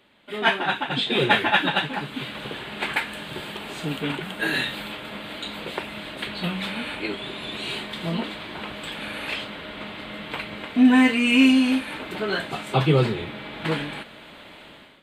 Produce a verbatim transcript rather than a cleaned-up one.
आपकी आवाज नहीं